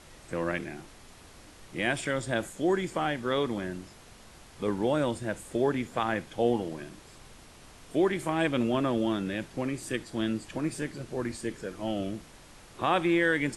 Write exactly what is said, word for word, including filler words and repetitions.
Feel right now. The Astros have forty-five road wins. The Royals have forty-five total wins. forty-five and one oh one. They have twenty-six wins, twenty-six and forty-six at home. Javier against